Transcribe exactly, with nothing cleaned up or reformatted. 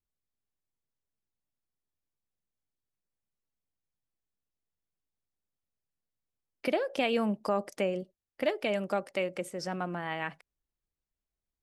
Creo que hay un cóctel, creo que hay un cóctel que se llama Madagascar.